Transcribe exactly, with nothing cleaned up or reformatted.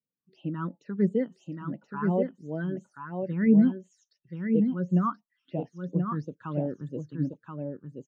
came out to resist. Came out the crowd to resist. Was the crowd very was mixed. Very it mixed. Was not just it was workers not of color resisting of color resisting